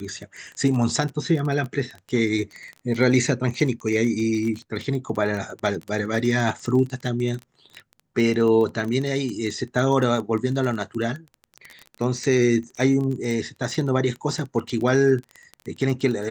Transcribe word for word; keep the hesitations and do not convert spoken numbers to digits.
Sí, Monsanto se llama la empresa, que realiza transgénico y hay y transgénico para, para, para varias frutas también, pero también hay, eh, se está ahora volviendo a lo natural. Entonces hay un, eh, se está haciendo varias cosas porque igual eh, quieren que la-